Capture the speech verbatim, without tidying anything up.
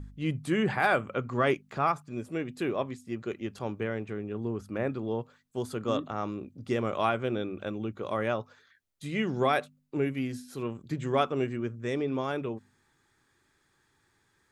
you do have a great cast in this movie too. Obviously, you've got your Tom Berenger and your Louis Mandylor. You've also got mm-hmm. um, Guillermo Ivan and, and Luca Oriel. Do you write movies sort of, did you write the movie with them in mind, or?